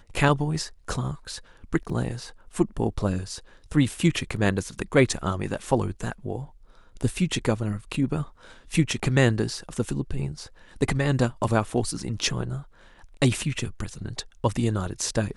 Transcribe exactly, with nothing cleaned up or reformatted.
Cowboys, clerks, bricklayers, football players, three future commanders of the greater army that followed that war, the future governor of Cuba, future commanders of the Philippines, the commander of our forces in China, a future president of the United States.